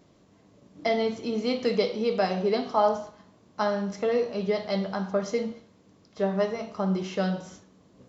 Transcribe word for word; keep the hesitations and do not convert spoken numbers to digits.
And it's easy to get hit by hidden costs, unscheduled agent and unforeseen driving conditions.